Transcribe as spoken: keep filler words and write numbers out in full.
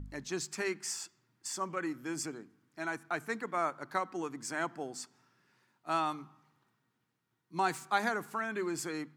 it just takes somebody visiting. And I, I think about a couple of examples. Um, my, I had a friend who was a